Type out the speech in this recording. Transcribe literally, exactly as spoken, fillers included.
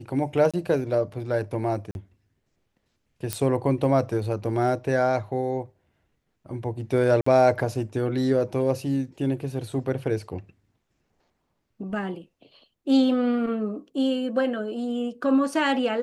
Como clásica es la, pues la de tomate, que es solo con tomate, o sea, tomate, ajo, un poquito de albahaca, aceite de oliva, todo así tiene que ser súper fresco. Vale. Y, mm, y bueno, ¿y cómo se haría